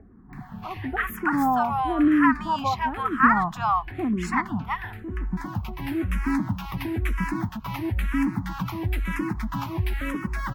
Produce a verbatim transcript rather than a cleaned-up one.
اسبستو همیشه و هر جا شنیدم.